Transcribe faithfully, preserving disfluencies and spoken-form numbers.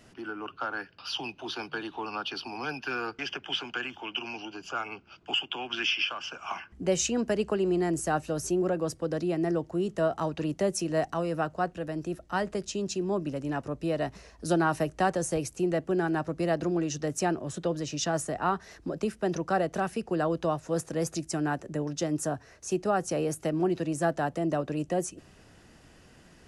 Bilelor care sunt puse în pericol în acest moment. Este pus în pericol drumul județean o sută optzeci și șase A. Deși în pericol iminent se află o singură gospodărie nelocuită, autoritățile au evacuat preventiv alte cinci imobile din apropiere. Zona afectată se extinde până în apropierea drumului județean o sută optzeci și șase A, motiv pentru care traficul auto a fost restricționat de urgență. Situația este monitorizată atent de autorități.